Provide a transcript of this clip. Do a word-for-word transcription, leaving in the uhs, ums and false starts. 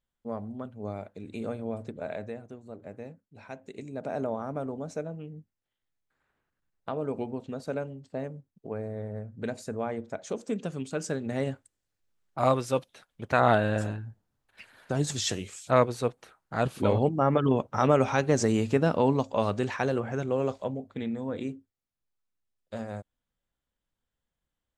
وعموما هو ال إيه آي هو هتبقى أداة، هتفضل أداة لحد إلا بقى لو عملوا مثلا، عملوا روبوت مثلا فاهم، وبنفس الوعي بتاع، شفت انت في مسلسل النهاية اه بالظبط بتاع اه. بتاع يوسف الشريف؟ آه، بالظبط عارفه لو اه. هم عملوا عملوا حاجة زي كده اقول لك اه، دي الحالة الوحيدة اللي اقول لك اه ممكن ان هو ايه، آه